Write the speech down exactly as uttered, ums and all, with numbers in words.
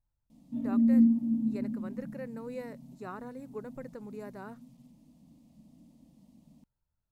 Doctor, எனக்கு வந்திருக்கிற நோயை யாராலையும் குணப்படுத்த முடியாதா?